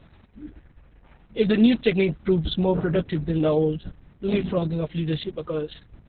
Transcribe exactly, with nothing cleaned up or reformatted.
If the new technique proves more productive than the old, leapfrogging of leadership occurs.